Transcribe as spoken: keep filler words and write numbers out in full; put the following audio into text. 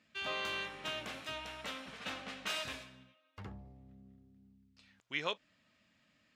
We hope